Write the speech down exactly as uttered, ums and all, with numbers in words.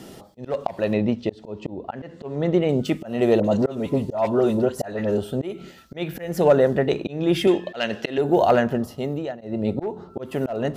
ఇందులో అప్లై అనేది చేసుకోవచ్చు. అంటే తొమ్మిది నుంచి పన్నెండు వేల మధ్యలో మీకు జాబ్లో ఇందులో శాలరీ అనేది వస్తుంది. మీకు ఫ్రెండ్స్ వాళ్ళు ఏమిటంటే ఇంగ్లీషు అలానే తెలుగు అలానే ఫ్రెండ్స్ హిందీ అనేది మీకు వచ్చి ఉండాలని